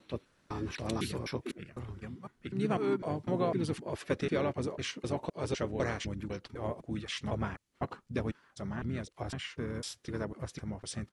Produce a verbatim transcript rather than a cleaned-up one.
Nyilván a maga filozófia, a feltételi alap az, és az az a forrás mondjuk volt a úgy a márnak, de hogy az a már mi az, az, azt igazából azt hiszem, hogy szerint